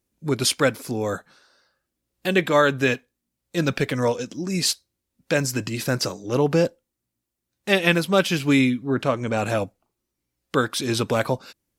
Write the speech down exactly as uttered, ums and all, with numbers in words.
with a spread floor and a guard that in the pick and roll at least bends the defense a little bit. And, and as much as we were talking about how Burks is a black hole,